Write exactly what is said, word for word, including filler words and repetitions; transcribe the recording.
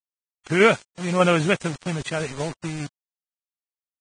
You know, when I was with him playing the charity golf, he